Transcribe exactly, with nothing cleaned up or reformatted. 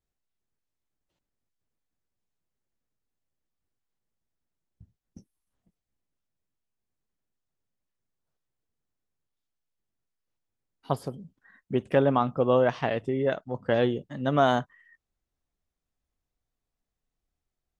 حصل. بيتكلم عن قضايا حياتية واقعية، انما